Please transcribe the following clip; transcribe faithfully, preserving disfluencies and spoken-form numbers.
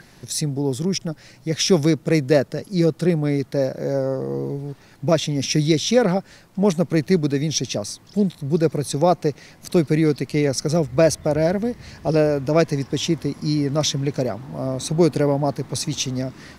Всім було зручно. Якщо ви прийдете і отримаєте е, бачення, що є черга, можна прийти буде в інший час. Пункт буде працювати в той період, який я сказав, без перерви, але давайте відпочити і нашим лікарям. З собою треба мати посвідчення